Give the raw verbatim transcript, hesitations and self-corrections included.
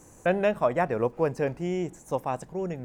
นั้นขออนุญาตเดี๋ยวรบกวนเชิญที่โซฟาสักครู่หนึ่ง